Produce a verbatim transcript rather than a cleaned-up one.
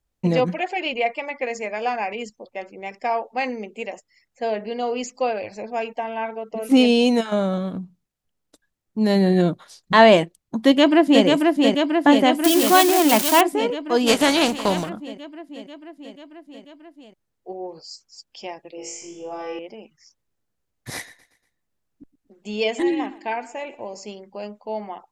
No. Yo preferiría que me creciera la nariz, porque al fin y al cabo, bueno, mentiras, se vuelve un obisco de verse eso ahí tan largo todo el tiempo. Sí, no. No, no, no. A ver, ¿tú qué ¿Tú qué prefieres? prefieres? ¿Qué prefieres? ¿Pasar ¿Qué cinco prefieres? años en la ¿Qué cárcel prefieres? ¿Qué o diez prefieres? años en ¿Qué coma? prefieres? ¿Qué prefieres? ¿Qué prefieres? ¿Qué prefieres? ¿Qué prefieres? Uf, qué agresiva eres. ¿Diez en la cárcel o cinco en coma?